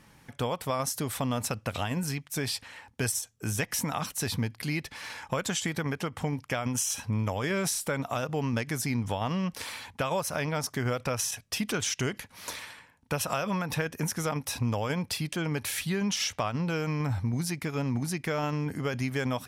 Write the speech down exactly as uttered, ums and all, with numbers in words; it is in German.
Dort warst du von neunzehnhundertdreiundsiebzig bis sechsundachtzig Mitglied. Heute steht im Mittelpunkt ganz Neues, dein Album Magazine One. Daraus eingangs gehört das Titelstück. Das Album enthält insgesamt neun Titel mit vielen spannenden Musikerinnen, Musikern, über die wir noch